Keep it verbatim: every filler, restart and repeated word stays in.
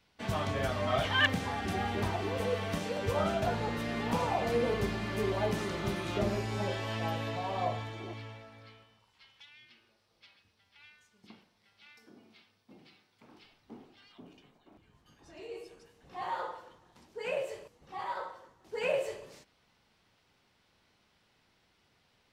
Calm down, alright? Please, help! Please, help! Please!